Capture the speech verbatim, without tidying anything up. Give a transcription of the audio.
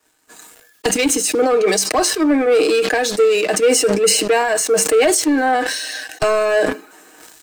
ответить многими способами, и каждый ответит для себя самостоятельно.